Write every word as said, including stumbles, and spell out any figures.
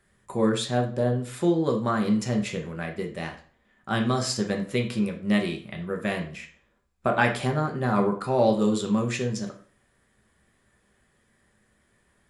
course, have been full of my intention when I did that. I must have been thinking of Nettie and revenge, but I cannot now recall those emotions at all.